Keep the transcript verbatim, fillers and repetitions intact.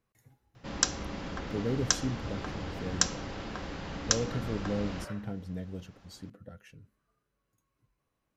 The rate of seed production is variable, relatively low and sometimes negligible seed production.